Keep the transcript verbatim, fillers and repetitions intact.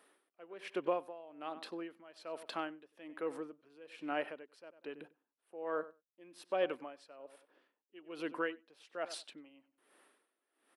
I wished above all not to leave myself time to think over the position I had accepted, for, in spite of myself, it was a great distress to me.